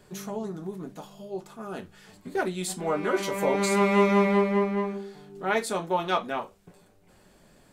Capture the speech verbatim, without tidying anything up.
controlling the movement the whole time. You got to use some more inertia, folks. Right? So I'm going up now.